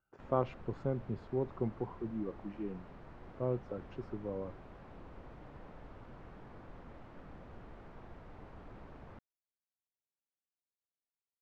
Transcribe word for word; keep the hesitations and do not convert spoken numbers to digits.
Twarz posępnie słodką pochyliła ku ziemi, w palcach przesuwała